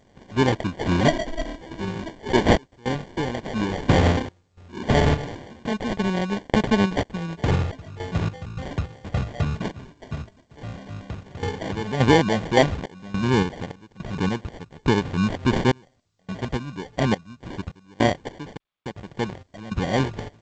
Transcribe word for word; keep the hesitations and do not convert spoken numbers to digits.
de la culture au professeur et à la clientèle. Campus Grenade quatre-vingt-dix point huit. Bonjour, bonsoir, bienvenue sur Radio Campus Grenade pour cette téléphonique spéciale en compagnie de Amadi qui se produira ce soir à l'Impérial